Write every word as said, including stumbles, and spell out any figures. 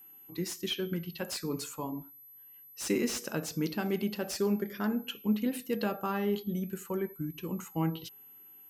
buddhistische Meditationsform. Sie ist als Metta-Meditation bekannt und hilft dir dabei, liebevolle Güte und Freundlichkeit